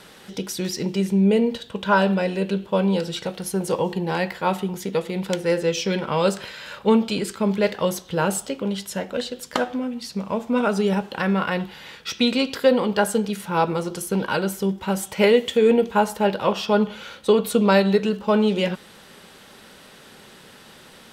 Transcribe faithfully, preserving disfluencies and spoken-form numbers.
Richtig süß in diesem Mint, total My Little Pony. Also ich glaube, das sind so Originalgrafiken, sieht auf jeden Fall sehr, sehr schön aus. Und die ist komplett aus Plastik und ich zeige euch jetzt gerade mal, wie ich es mal aufmache. Also ihr habt einmal einen Spiegel drin und das sind die Farben. Also das sind alles so Pastelltöne, passt halt auch schon so zu My Little Pony. Wir